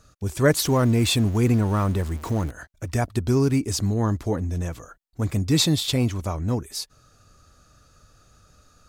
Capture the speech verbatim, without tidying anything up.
With threats to our nation waiting around every corner, adaptability is more important than ever. When conditions change without notice,